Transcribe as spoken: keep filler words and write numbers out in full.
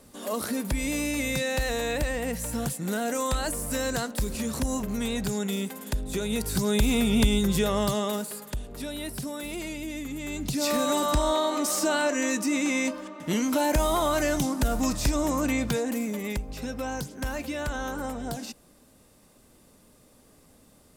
آخه بی احساس نرو از دلم، تو که خوب میدونی جای تو اینجاست، جای تو اینجاست. چرا بام سردی؟ این قرارمون نبود جوری بری که بد نگشت.